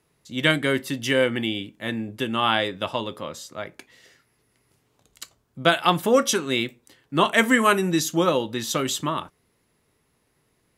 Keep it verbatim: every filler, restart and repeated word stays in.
You don't go to Germany and deny the Holocaust. Like, but unfortunately, not everyone in this world is so smart.